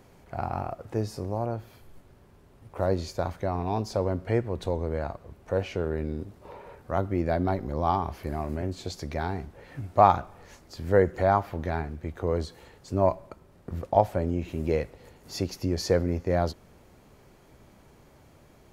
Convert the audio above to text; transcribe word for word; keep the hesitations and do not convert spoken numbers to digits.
Uh, there's a lot of crazy stuff going on, so when people talk about pressure in rugby, they make me laugh, you know what I mean? It's just a game. Mm. But it's a very powerful game because it's not often you can get sixty or seventy thousand